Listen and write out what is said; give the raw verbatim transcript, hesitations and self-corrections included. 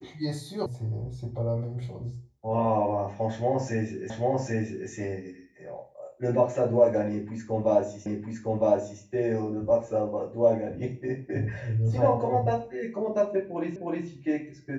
Bien sûr, c'est c'est pas la même chose. Voilà, franchement, c'est, c'est- franchement, c'est, c'est, le Barça doit gagner puisqu'on va assister, puisqu'on va assister, euh, le Barça va- doit gagner. Sinon, comment Exactement. t'as fait, comment t'as fait pour les, pour les tickets? Qu'est-ce que